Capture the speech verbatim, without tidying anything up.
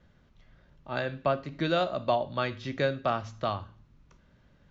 I am particular about my Chicken Pasta